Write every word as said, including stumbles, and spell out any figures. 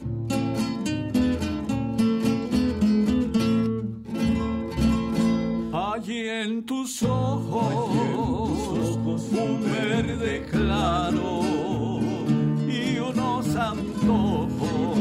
Allí en tus ojos, un verde claro y unos antojos